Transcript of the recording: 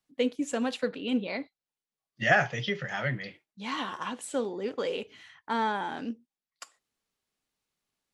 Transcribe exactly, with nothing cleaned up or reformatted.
thank you so much for being here. Yeah, thank you for having me. Yeah, absolutely. Um,